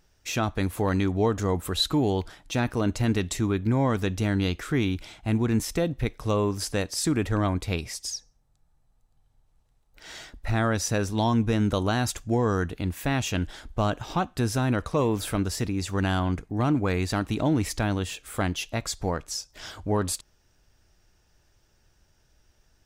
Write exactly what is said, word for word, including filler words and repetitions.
Shopping for a new wardrobe for school, Jacqueline tended to ignore the dernier cri and would instead pick clothes that suited her own tastes. Paris has long been the last word in fashion, but hot designer clothes from the city's renowned runways aren't the only stylish French exports. Words